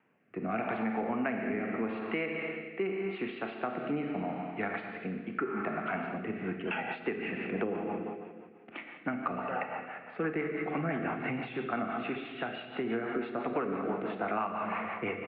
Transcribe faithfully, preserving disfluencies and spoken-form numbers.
っていうのをあらかじめこうオンラインで予約をして、で出社した時にその予約した席に行くみたいな感じの手続きをしてるんですけど、なんかそれでこの間先週かな、出社して予約したところに行こうとしたら、え